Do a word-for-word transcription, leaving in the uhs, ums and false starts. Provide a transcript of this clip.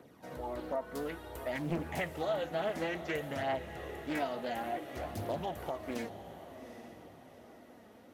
more properly. And and plus, not mention that, you know, that, you know, Bumble Puppy